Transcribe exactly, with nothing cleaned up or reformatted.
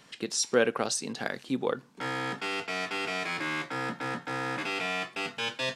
which gets spread across the entire keyboard.